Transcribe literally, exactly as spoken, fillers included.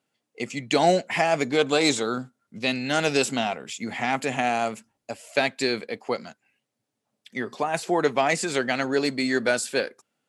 If you don't have a good laser, then none of this matters. You have to have effective equipment. Your class four devices are going to really be your best fit.